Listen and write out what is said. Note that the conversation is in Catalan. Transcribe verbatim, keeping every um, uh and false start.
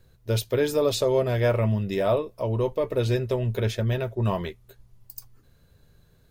Després de la Segona Guerra Mundial, Europa presenta un creixement econòmic.